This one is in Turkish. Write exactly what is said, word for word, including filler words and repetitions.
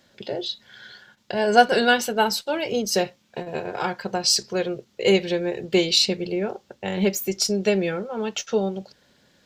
olabilir. E, zaten üniversiteden sonra iyice e, arkadaşlıkların evrimi değişebiliyor. Yani hepsi için demiyorum ama çoğunluk